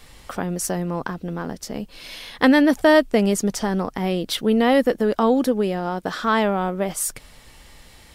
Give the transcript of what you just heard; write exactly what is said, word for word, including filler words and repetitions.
chromosomal abnormality. And then the third thing is maternal age. We know that the older we are, the higher our risk